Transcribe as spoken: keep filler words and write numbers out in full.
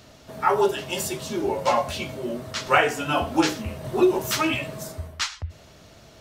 I wasn't insecure about people rising up with me. We were friends.